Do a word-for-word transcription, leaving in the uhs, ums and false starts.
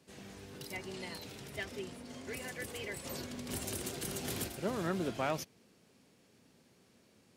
Tagging now. Southeast. three hundred meters. I don't remember the bile...